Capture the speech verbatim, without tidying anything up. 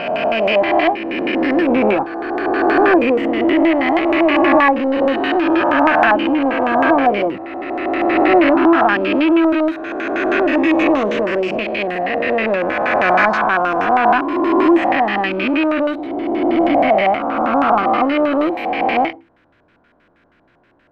Giriyoruz.